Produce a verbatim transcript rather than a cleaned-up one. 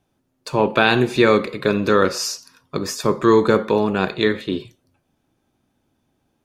Tá bean bheag ag an doras agus tá bróga bóna uirthi.